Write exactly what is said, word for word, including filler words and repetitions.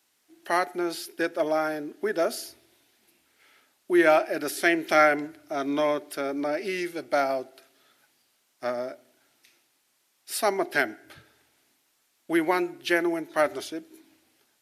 partners that align with us. We are at the same time uh, not uh, naive about uh, some attempt. We want genuine partnership,